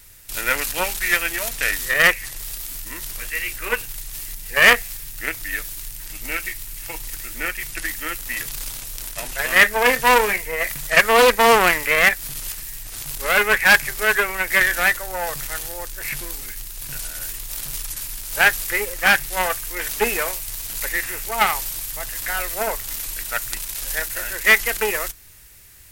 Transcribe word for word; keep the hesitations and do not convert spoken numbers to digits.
And there was more beer in your day. Yes. Hmm? Was it good? Yes. Good beer. It was noted, it was noted to be good beer. I'm and every volunteer, every volunteer, we always had to go down and get a drink of water and water the school. Uh, that, be, that water was beer, but it was warm, what it's called water. Exactly. And if it was in the beer,